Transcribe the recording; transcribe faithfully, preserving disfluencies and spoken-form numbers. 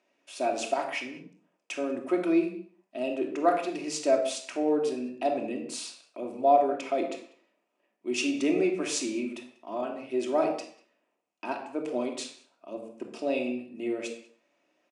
Satisfaction turned quickly and directed his steps towards an eminence of moderate height, which he dimly perceived on his right, at the point of the plain nearest.